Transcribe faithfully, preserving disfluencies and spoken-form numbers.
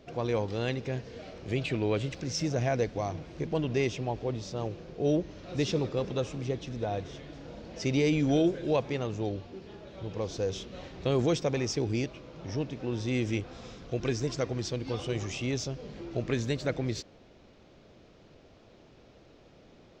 Com a lei orgânica, ventilou, a gente precisa readequar, porque quando deixa uma condição ou deixa no campo da subjetividade, seria aí ou ou apenas ou no processo. Então eu vou estabelecer o rito, junto inclusive com o presidente da Comissão de Constituição e Justiça, com o presidente da Comissão